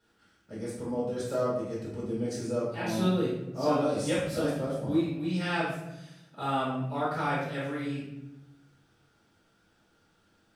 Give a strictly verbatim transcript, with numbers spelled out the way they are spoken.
I guess, promote their stuff. They get to put their mixes up. Absolutely. Um, oh, so, nice. Yep. So nice we we have um, archived every